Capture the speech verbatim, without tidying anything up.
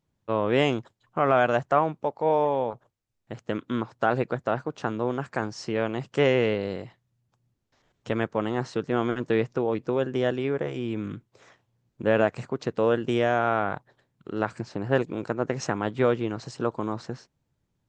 Todo bien. Bueno, la verdad estaba un poco este, nostálgico. Estaba escuchando unas canciones que, que me ponen así últimamente. Hoy estuve, hoy tuve el día libre y mm, de verdad que escuché todo el día las canciones de un cantante que se llama Joji. No sé si lo conoces.